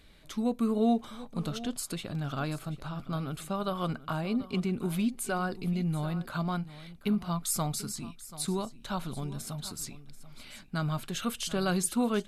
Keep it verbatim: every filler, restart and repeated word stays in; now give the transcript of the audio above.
Tourbüro, unterstützt durch eine Reihe von Partnern und Förderern, ein in den Ovidsaal in den Neuen Kammern im Park Sanssouci zur Tafelrunde Sanssouci. Namhafte Schriftsteller, Historiker,